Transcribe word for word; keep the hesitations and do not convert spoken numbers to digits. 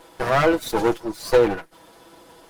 Ralph se retrouve seul.